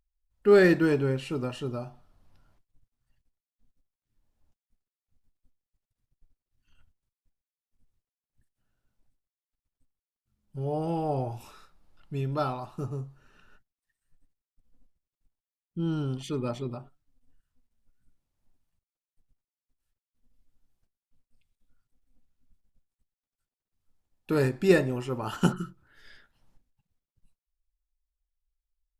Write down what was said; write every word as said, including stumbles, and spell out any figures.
对对对，是的，是的。哦，明白了。嗯，是的，是的。对，别扭是吧？